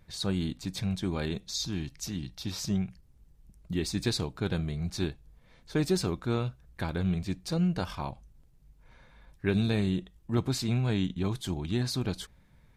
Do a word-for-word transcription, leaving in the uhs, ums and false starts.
所以就称之为世纪之星，也是这首歌的名字。所以这首歌改的名字真的好。人类若不是因为有主耶稣的